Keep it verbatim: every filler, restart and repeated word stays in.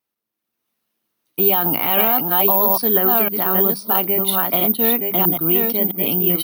A young Arab also loaded down with baggage, entered and greeted the English